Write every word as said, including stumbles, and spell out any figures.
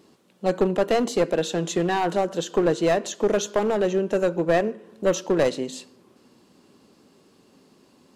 La competència per a sancionar els altres col·legiats correspon a la Junta de Govern dels col·legis.